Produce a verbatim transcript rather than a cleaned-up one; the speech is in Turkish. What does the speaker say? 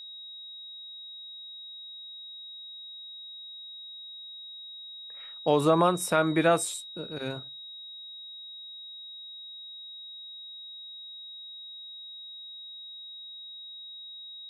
O zaman sen biraz e,